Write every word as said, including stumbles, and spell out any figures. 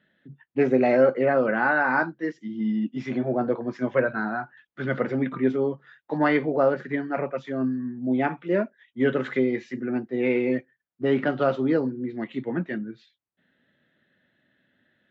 desde la era era dorada antes y y siguen jugando como si no fuera nada. Pues me parece muy curioso cómo hay jugadores que tienen una rotación muy amplia y otros que simplemente dedican toda su vida a un mismo equipo, ¿me entiendes?